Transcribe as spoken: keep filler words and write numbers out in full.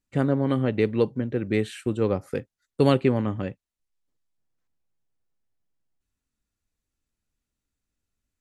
এখানে মনে হয় ডেভেলপমেন্টের বেশ সুযোগ আছে। তোমার কি মনে হয়?